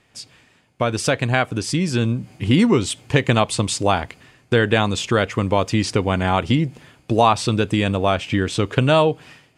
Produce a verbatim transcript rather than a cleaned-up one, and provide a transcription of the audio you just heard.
By the second half of the season, he was picking up some slack there down the stretch when Bautista went out. He blossomed at the end of last year. So Cano,